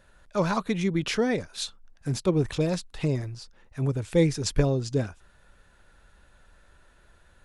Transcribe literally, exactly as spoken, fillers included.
Oh, how could you betray us? And stood with clasped hands and with a face as pale as death.